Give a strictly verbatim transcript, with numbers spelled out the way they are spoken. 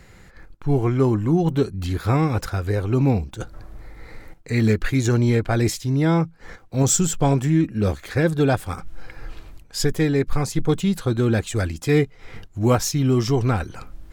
pour l'eau lourde d'Iran à travers le monde. Et les prisonniers palestiniens ont suspendu leur grève de la faim. C'étaient les principaux titres de l'actualité. Voici le journal.